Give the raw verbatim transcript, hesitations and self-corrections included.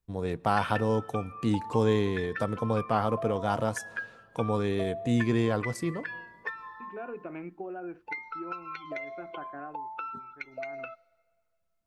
como de pájaro, con pico de, también como de pájaro, pero garras como de tigre, algo así, ¿no? Sí, claro, y también cola de escorpión y a veces hasta cara de, de un ser humano.